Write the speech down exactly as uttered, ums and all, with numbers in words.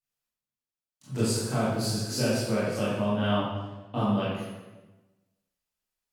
This kind of the success where it's like, well, now I'm like